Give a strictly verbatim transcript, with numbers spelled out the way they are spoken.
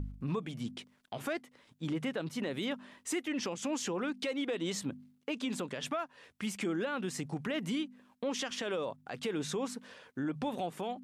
Moby Dick. En fait, il était un petit navire, c'est une chanson sur le cannibalisme. Et qui ne s'en cache pas, puisque l'un de ses couplets dit « On cherche alors à quelle sauce le pauvre enfant